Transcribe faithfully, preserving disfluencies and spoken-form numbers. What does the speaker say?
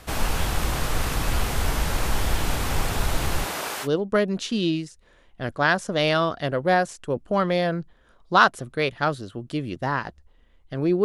A little bread and cheese, and a glass of ale, and a rest to a poor man, lots of great houses will give you that, and we would